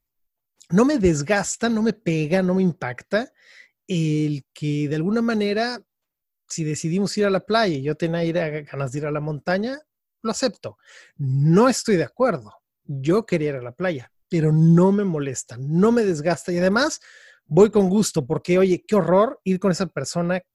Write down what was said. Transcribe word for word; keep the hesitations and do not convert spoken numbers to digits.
no me desgasta, no me pega, no me impacta el que de alguna manera, si decidimos ir a la playa y yo tenía ganas de ir a la montaña, lo acepto. No estoy de acuerdo. Yo quería ir a la playa, pero no me molesta, no me desgasta y además voy con gusto porque, oye, qué horror ir con esa persona